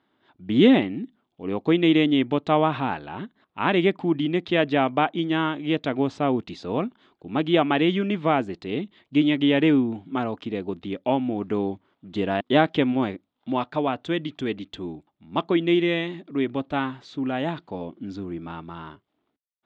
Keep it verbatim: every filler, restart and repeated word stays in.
Bien, ũrĩa ũkoinĩire nyĩmbo ta Wahala, arĩ gĩkundi-inĩ kĩa njamba inya gĩetagwo Sauti Sol, kumagia marĩ university nginyagia rĩu marokire gũthiĩ o mũndũ njĩra yake mwe mwaka wa twenty twenty-two makoinĩire rwĩmbo ta Sura Yako Nzuri Mama.